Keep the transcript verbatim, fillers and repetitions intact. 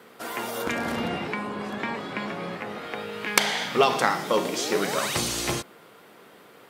Block time, focus, here we go.